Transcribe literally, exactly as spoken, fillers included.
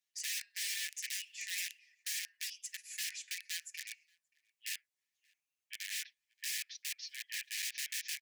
So uh, to make sure uh, beat a fresh break landscape. Yeah. And, and absolutely, I think